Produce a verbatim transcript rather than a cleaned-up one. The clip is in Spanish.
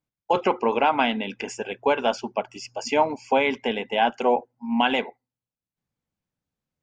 Otro programa en el que se recuerda su participación fue el teleteatro "Malevo".